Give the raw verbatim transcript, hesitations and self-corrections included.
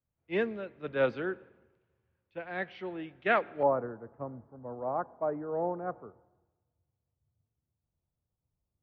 in the, the desert to actually get water to come from a rock by your own effort.